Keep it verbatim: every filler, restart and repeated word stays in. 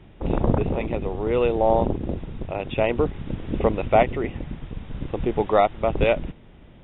This thing has a really long uh, chamber from the factory. Some people gripe about that.